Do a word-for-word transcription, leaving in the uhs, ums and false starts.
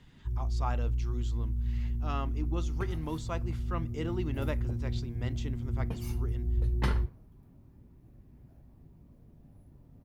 outside of Jerusalem. Um, it was written most likely from Italy. We know that because it's actually mentioned from the fact that it's written